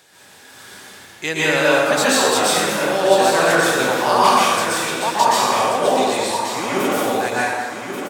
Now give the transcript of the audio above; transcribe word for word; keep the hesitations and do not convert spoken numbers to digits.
In the epistle to Paul, letter to the Colossians, he talks about all these beautiful,